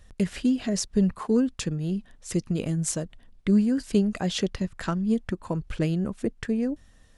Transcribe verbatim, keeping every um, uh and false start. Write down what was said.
"If he has been cool to me," Sydney answered, "do you think I should have come here to complain of it to you?"